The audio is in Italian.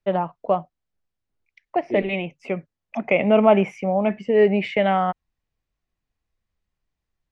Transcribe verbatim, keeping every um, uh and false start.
d'acqua. Questo è Sì. l'inizio. Ok, normalissimo, un episodio di scena